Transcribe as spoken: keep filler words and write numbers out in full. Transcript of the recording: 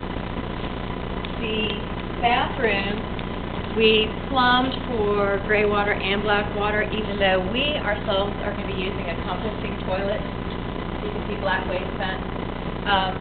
The bathroom, we plumbed for gray water and black water, even though we ourselves are going to be using a composting toilet. You can see black waste fence. Um,